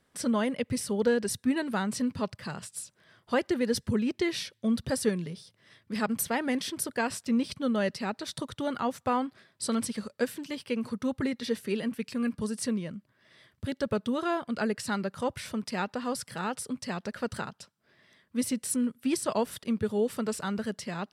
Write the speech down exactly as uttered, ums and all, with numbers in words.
zur neuen Episode des Bühnenwahnsinn-Podcasts. Heute wird es politisch und persönlich. Wir haben zwei Menschen zu Gast, die nicht nur neue Theaterstrukturen aufbauen, sondern sich auch öffentlich gegen kulturpolitische Fehlentwicklungen positionieren. Britta Badura und Alexander Kropsch von Theaterhaus Graz und Theater Quadrat. Wir sitzen wie so oft im Büro von Das andere Theater